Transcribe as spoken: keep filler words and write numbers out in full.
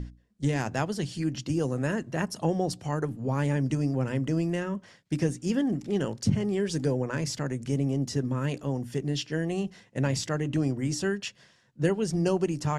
Yeah, that was a huge deal. And that that's almost part of why I'm doing what I'm doing now. Because even, you know, ten years ago when I started getting into my own fitness journey and I started doing research, there was nobody talking